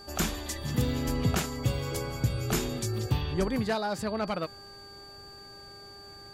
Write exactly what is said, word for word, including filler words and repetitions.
I obrim ja la segona part de...